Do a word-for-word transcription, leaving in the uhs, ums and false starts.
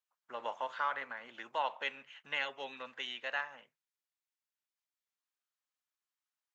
เราบอกคร่าวๆได้ไหมหรือบอกเป็นแนววงดนตรีก็ได้